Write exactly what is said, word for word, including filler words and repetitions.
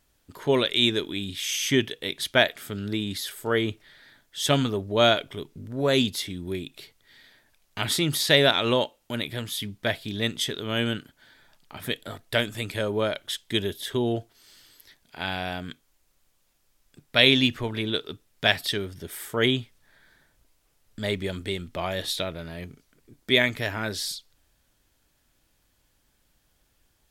quality that we should expect from these three. Some of the work looked way too weak. I seem to say that a lot when it comes to Becky Lynch at the moment. I, think, I don't think her work's good at all. Um, Bayley probably looked the better of the three. Maybe I'm being biased, I don't know. Bianca has